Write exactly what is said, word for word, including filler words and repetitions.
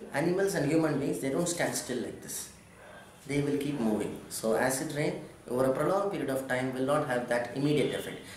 Animals and human beings, they don't stand still like this. They will keep moving. So acid rain over a prolonged period of time will not have that immediate effect.